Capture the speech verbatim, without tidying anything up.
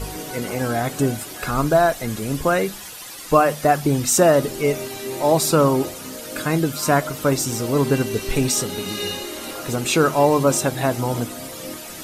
and interactive combat and gameplay. But that being said, it also kind of sacrifices a little bit of the pace of the game. Because I'm sure all of us have had moments